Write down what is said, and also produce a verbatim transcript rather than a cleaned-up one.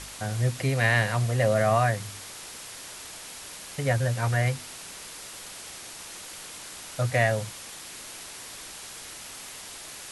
À, Milky mà ông bị lừa rồi. Bây giờ tới lượt ông đi. Ok.